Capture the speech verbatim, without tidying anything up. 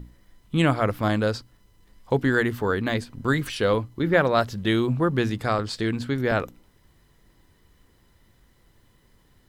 You know how to find us. Hope you're ready for a nice, brief show. We've got a lot to do. We're busy college students. We've got